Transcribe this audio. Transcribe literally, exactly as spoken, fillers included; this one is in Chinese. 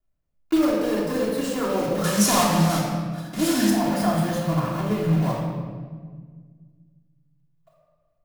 对对对，就是我我很小很小，不是很小，我小学的时候吧，还没读过。